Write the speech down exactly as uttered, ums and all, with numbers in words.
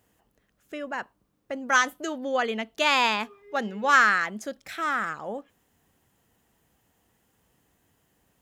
ฟิลแบบเป็นบรันช์ดูบัวเลยนะแกหวานหวานชุดขาว